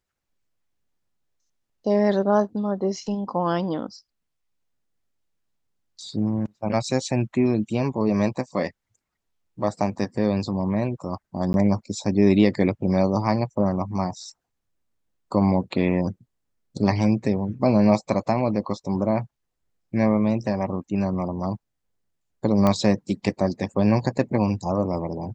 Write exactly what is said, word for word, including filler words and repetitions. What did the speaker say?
De verdad, más de cinco años. Sí, o sea, no se ha sentido el tiempo, obviamente fue bastante feo en su momento, al menos quizás yo diría que los primeros dos años fueron los más, como que la gente, bueno, nos tratamos de acostumbrar nuevamente a la rutina normal, pero no sé a ti qué tal te fue, nunca te he preguntado la verdad.